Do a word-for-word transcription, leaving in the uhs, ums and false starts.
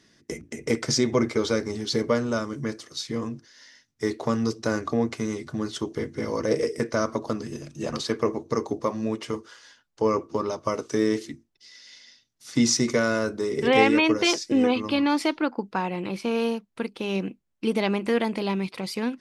E- e- Es que sí, porque, o sea, que yo sepa, en la menstruación es cuando están como que como en su pe- peor e- e- etapa, cuando ya, ya no se preocu- preocupan mucho por, por la parte fí- física de ella, por Realmente así no es que decirlo. no se preocuparan, ese porque literalmente durante la menstruación